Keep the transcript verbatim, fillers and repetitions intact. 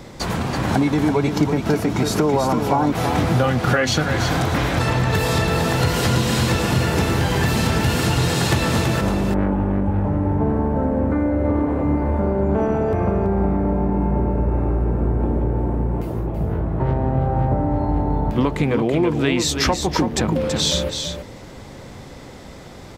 I need everybody keeping perfectly still while I'm flying. Don't crash it. Looking at all of these tropical temperatures.